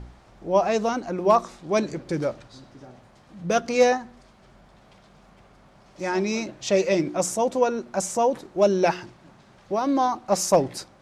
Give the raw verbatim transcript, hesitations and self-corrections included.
وأيضا الوقف والابتداء. بقي يعني شيئين، الصوت والصوت واللحن. وأما الصوت